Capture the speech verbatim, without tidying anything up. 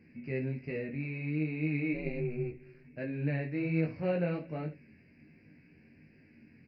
الكريم الذي خلقك